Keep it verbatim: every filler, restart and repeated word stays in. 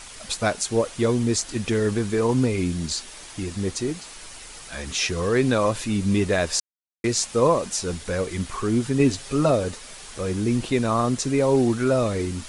Perhaps that's what young Mister d'Urberville means, he admitted. And sure enough, he mid have serious thoughts about improving his blood by linking on to the old line.